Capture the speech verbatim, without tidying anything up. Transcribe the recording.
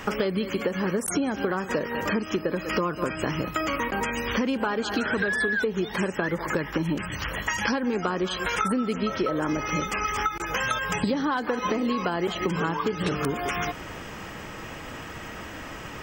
कैदी की तरह रस्सियां तुड़ाकर थर की तरफ दौड़ पड़ता है। थरी बारिश की खबर सुनते ही थर का रुख करते हैं। थर में बारिश जिंदगी की अलामत है। यहाँ अगर पहली बारिश कुम्हार के घर हो